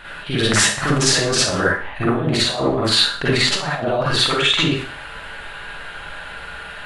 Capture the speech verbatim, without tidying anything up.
He was in exactly the same as ever, and Whitney saw at once that he still had all his first teeth.